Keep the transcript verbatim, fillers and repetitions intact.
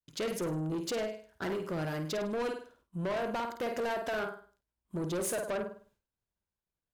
जमनीचे आनी घरांचे मोल मळबाक तेंकलां आतां. म्हजें सपन